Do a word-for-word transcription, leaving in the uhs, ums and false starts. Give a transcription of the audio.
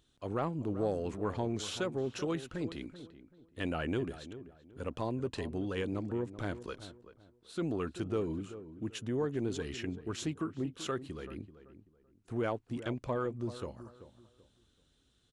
Around the walls were hung several choice paintings, and I noticed that upon the table lay a number of pamphlets, similar to those which the organization were secretly circulating throughout the empire of the Tsar.